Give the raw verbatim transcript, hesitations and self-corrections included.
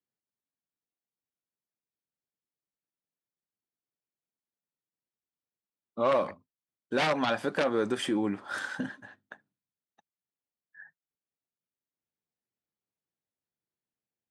اه، لا هم على فكرة ما بيقدرش يقولوا.